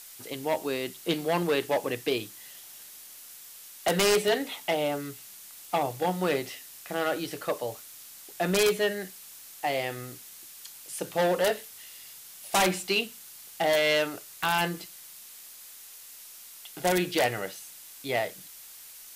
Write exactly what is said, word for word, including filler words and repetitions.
in what word, in one word, what would it be? Amazing. Um, oh, one word. Can I not use a couple? Amazing. Um, supportive. Feisty. Um, and very generous. Yeah.